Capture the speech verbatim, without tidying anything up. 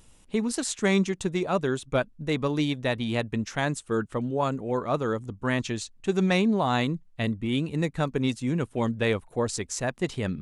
He was a stranger to the others, but they believed that he had been transferred from one or other of the branches to the main line, and being in the company's uniform, they of course accepted him.